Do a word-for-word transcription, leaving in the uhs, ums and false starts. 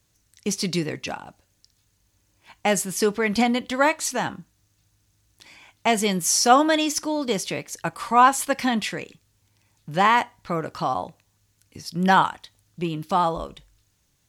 is to do their job as the superintendent directs them. As in so many school districts across the country, that protocol is not being followed.